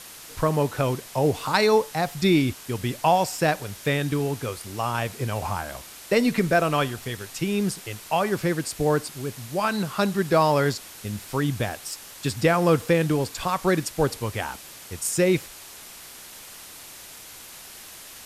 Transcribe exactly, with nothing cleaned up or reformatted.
promo code Ohio F D, you'll be all set when FanDuel goes live in Ohio. Then you can bet on all your favorite teams in all your favorite sports with one hundred dollars in free bets. Just download FanDuel's top-rated sportsbook app. It's safe.